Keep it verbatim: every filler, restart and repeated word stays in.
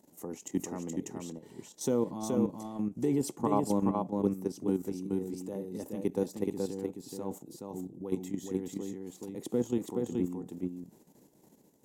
first two Terminators. Two Terminators. So, um, so um, biggest problem, biggest problem with this movie, this movie is that I think it does take it does take itself itself way too seriously, especially especially for it to be